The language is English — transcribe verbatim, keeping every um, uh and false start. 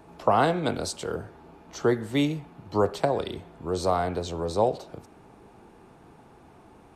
Prime Minister Trygve Bratteli resigned as a result of